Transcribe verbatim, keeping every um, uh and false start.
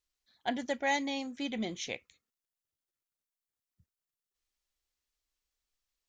under the brand name Vitaminchick.